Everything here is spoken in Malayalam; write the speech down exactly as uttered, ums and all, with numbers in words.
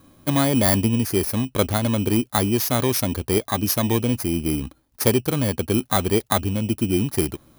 മായ ലാൻഡിങ്ങിന് ശേഷം പ്രധാനമന്ത്രി ഐ എസ് ആർ ഒ സംഘത്തെ അഭിസംബോധന ചെയ്യുകയും ചരിത്ര നേട്ടത്തിൽ അവരെ അഭിനന്ദിക്കുകയും ചെയ്തു.